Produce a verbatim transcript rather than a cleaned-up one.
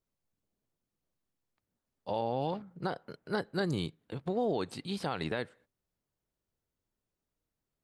哦，那那那你，不过我印象里在